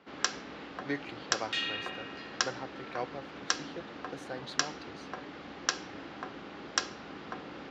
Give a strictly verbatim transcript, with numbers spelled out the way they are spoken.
Wirklich, Herr Wachtmeister, man hat mir glaubhaft versichert, dass er ein Smarty ist.